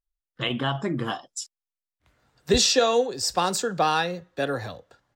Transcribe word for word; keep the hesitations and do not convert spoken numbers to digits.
They got the guts. This show is sponsored by BetterHelp.